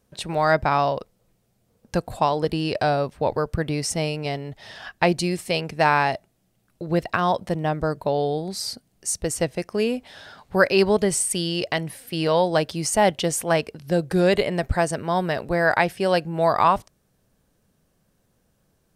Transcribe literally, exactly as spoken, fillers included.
much more about the quality of what we're producing. And I do think that without the number goals specifically, we're able to see and feel, like you said, just like the good in the present moment, where I feel like more often